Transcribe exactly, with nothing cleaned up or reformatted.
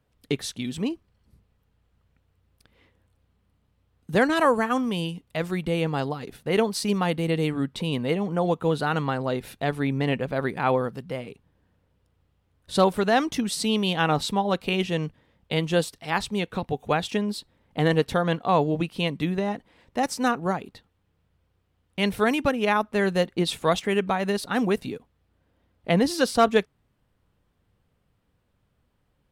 Excuse me? They're not around me every day in my life. They don't see my day-to-day routine. They don't know what goes on in my life every minute of every hour of the day. So for them to see me on a small occasion and just ask me a couple questions and then determine, oh, well, we can't do that, that's not right. And for anybody out there that is frustrated by this, I'm with you. And this is a subject